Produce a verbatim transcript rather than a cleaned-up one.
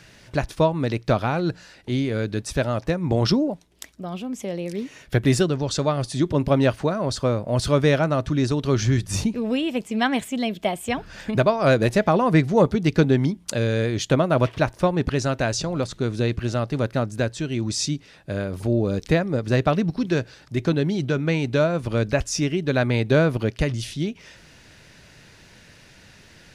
plateforme électorale et euh, de différents thèmes. Bonjour. Bonjour, M. O'Leary. Ça fait plaisir de vous recevoir en studio pour une première fois. On se, re, on se reverra dans tous les autres jeudis. Oui, effectivement. Merci de l'invitation. D'abord, euh, ben, tiens, parlons avec vous un peu d'économie. Euh, justement, dans votre plateforme et présentation, lorsque vous avez présenté votre candidature et aussi euh, vos euh, thèmes, vous avez parlé beaucoup de, d'économie et de main-d'œuvre, d'attirer de la main-d'œuvre qualifiée.